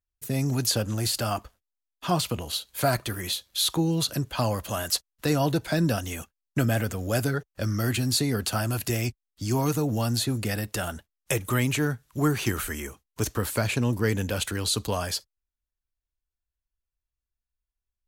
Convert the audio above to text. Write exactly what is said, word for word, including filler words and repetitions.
thing would suddenly stop. Hospitals, factories, schools, and power plants, they all depend on you. No matter the weather, emergency, or time of day, you're the ones who get it done. At Grainger, we're here for you with professional-grade industrial supplies.